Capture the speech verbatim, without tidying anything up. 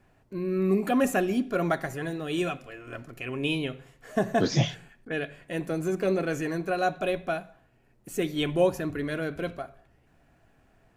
Nunca me salí, pero en vacaciones no iba, pues, o sea, porque era un niño. Pues sí. Pero, entonces, cuando recién entré a la prepa, seguí en box en primero de prepa.